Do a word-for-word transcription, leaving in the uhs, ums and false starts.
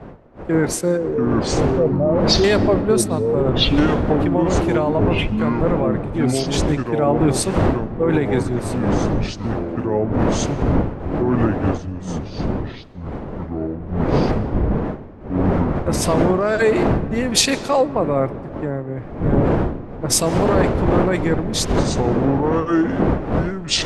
Gelirse Gelirse şey yapabiliyorsun hatta. Şey Kimono kiralama dükkanları var. Gidiyorsun işte kiralıyorsun. Öyle geziyorsun. İşte kiralıyorsun. Öyle geziyorsun. Ya, samuray diye bir şey kalmadı artık yani. Ya, ya samuray kılığına girmişti. Samuray diye bir şey